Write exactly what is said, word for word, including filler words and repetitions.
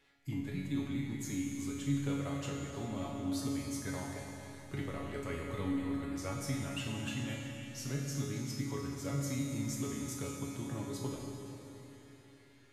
in tretji obletnici začetka vračanja doma v slovenske roke. Pripravljata jo krovni organizaciji naše manjšine, Svet slovenskih organizacij in Slovenska kulturna gospoda.